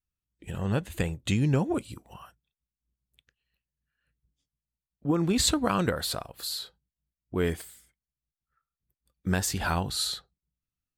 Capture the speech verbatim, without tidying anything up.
You know, another thing, do you know what you want? When we surround ourselves with messy house,